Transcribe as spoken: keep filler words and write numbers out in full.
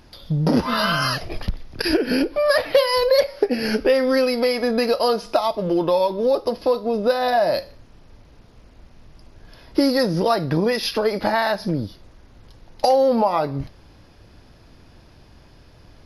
Man, they really made this nigga unstoppable, dog. What the fuck was that? He just like glitched straight past me. Oh my